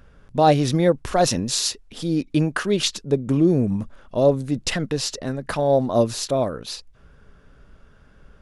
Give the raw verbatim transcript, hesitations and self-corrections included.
By his mere presence he increased the gloom of the tempest and the calm of stars.